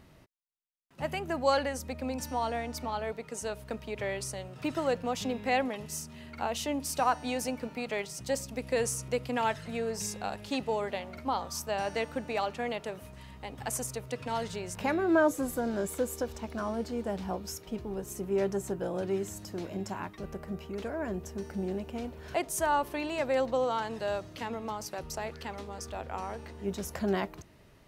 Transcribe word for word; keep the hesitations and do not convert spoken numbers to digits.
I think the world is becoming smaller and smaller because of computers, and people with motion impairments uh, shouldn't stop using computers just because they cannot use a keyboard and mouse. The, there could be alternative and assistive technologies. Camera Mouse is an assistive technology that helps people with severe disabilities to interact with the computer and to communicate. It's uh, freely available on the Camera Mouse website, camera mouse dot org. You just connect